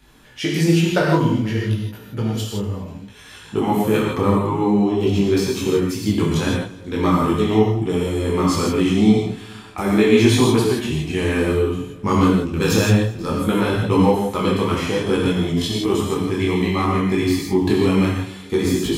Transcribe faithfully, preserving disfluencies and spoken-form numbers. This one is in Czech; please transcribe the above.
Že i s něčím takovým může být domov spojovaný. Domov je opravdu něčím, kde se člověk cítí dobře, kde má rodinu, kde má své bližní a kde ví, že jsou v bezpečí, že máme dveře, zavřeme domov, tam je to naše, to je ten vnitřní prostor, který objímáme, který si kultivujeme, který si